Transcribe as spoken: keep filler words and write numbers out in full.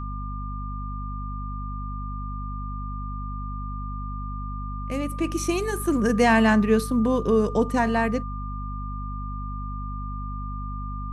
Evet, peki şeyi nasıl değerlendiriyorsun bu e, otellerde